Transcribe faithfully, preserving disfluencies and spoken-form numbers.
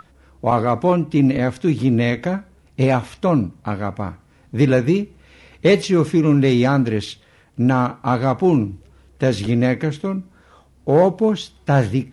Ο αγαπών την εαυτού γυναίκα εαυτόν αγαπά. Δηλαδή έτσι οφείλουν, λέει, οι άντρες να αγαπούν τας γυναίκας των όπως τα, δι,